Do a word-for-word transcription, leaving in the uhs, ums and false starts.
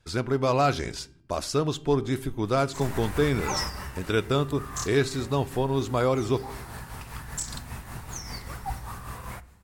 Exemplo, embalagens. Passamos por dificuldades com containers. Entretanto, estes não foram os maiores...